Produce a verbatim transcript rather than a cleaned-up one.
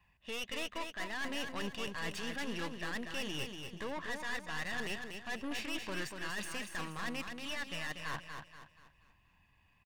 हेगड़े को कला में उनके आजीवन योगदान के लिए दो हज़ार बारह में पद्मश्री पुरस्कार से सम्मानित किया गया था।